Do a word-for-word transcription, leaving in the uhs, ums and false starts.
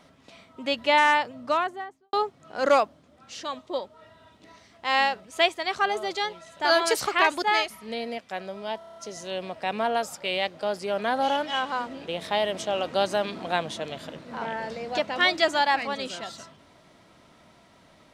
دیگه گاز است و رب شامپو. سایستانه خالص جان؟ تمام چیز کمبود نیست؟ نه نه قندمت چیز مکمل است که یک گاز یا ندارن. دیگه خیر انشالله گازم غمش میخوریم. که پنج هزار افغانی شد.